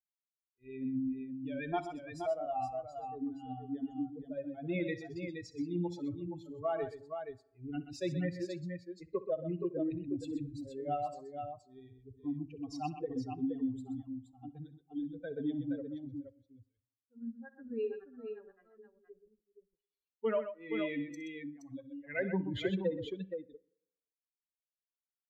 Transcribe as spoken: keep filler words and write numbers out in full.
Eh, y además de empezar a hacer una, digamos, una puesta de paneles, paneles, seguimos a los mismos hogares, hogares durante seis meses, seis meses. Esto permite también dimensiones agregadas, agregadas eh, de forma mucho más amplia que teníamos antes. Antes de esta teníamos una teníamos una posible. Bueno, eh, eh, digamos, la, la gran conclusión, conclusión es que hay